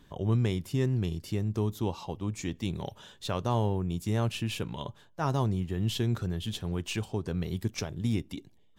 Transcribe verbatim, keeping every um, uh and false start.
我们每天每天都做好多决定哦，小到你今天要吃什么，大到你人生可能是成为之后的每一个转捩点。